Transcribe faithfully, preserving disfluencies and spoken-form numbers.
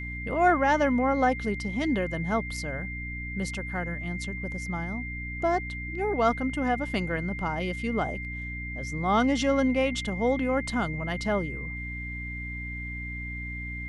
"You're rather more likely to hinder than help, sir," Mister Carter answered with a smile. "But you're welcome to have a finger in the pie if you like, as long as you'll engage to hold your tongue when I tell you."